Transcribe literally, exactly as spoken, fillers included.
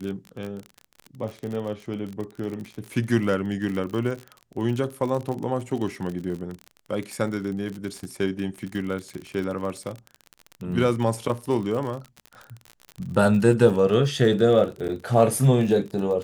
bileyim. Ee, başka ne var şöyle bir bakıyorum işte figürler, migürler böyle oyuncak falan toplamak çok hoşuma gidiyor benim. Belki sen de deneyebilirsin sevdiğin figürler se- şeyler varsa. Hmm. Biraz masraflı oluyor ama Bende de var o. Şeyde var. e, Kars'ın oyuncakları var.